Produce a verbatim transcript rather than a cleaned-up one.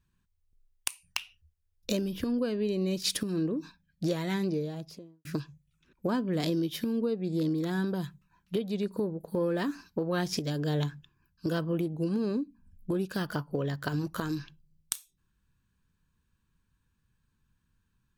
Emicungwa ebiri n'ekitundu gya langi eya kyenvu, wabula emicungwa ebiri emiramba gyo giriko obukoola obwa kiragala nga buli gumu guliko akakoola kamu kamu.